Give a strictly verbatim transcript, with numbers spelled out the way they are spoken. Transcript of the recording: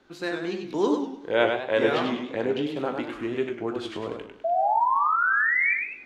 That me blue. Yeah, energy, energy cannot be created or destroyed.